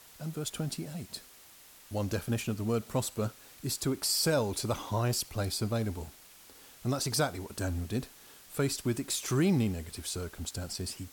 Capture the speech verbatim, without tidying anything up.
and verse twenty-eight. One definition of the word prosper is to excel to the highest place available. And that's exactly what Daniel did. Faced with extremely negative circumstances, he